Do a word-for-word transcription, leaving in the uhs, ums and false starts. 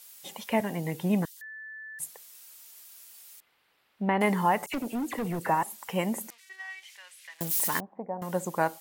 Leichtigkeit und Energie machst. Meinen heutigen Interviewgast kennst du vielleicht aus seinen zwanzigern oder sogar